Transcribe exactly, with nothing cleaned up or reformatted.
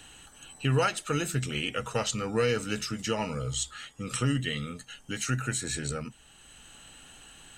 He writes prolifically across an array of literary genres, including literary criticism.